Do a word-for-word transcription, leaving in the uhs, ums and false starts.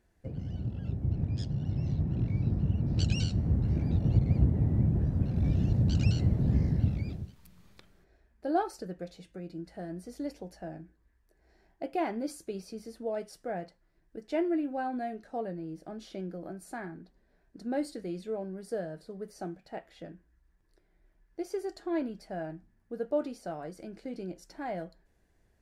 The last of the British breeding terns is little tern. Again, this species is widespread, with generally well-known colonies on shingle and sand, and most of these are on reserves or with some protection. This is a tiny tern, with a body size, including its tail,